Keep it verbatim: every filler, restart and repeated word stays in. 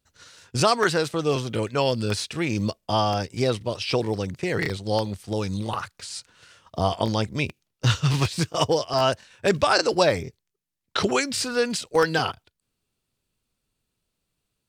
Zomber says, for those that don't know on the stream, uh, he has about shoulder-length hair. He has long, flowing locks, uh, unlike me. so, uh, and by the way, coincidence or not,